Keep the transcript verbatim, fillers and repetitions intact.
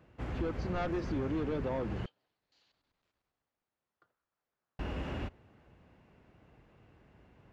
Fiyatı neredeyse yarı yarıya daha ucuz.